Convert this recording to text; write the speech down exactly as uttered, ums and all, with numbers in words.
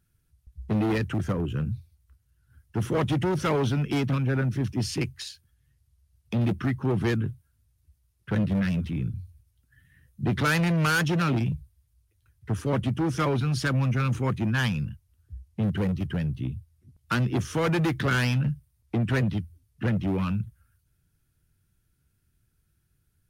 in the year two thousand to forty-two thousand eight hundred fifty-six in the pre-COVID twenty nineteen, declining marginally to forty-two thousand seven hundred forty-nine in twenty twenty, and a further decline in twenty twenty-one